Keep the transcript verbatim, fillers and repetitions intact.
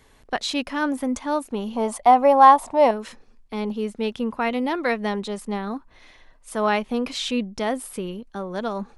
But she comes and tells me his every last move, and he's making quite a number of them just now, so I think she does see a little.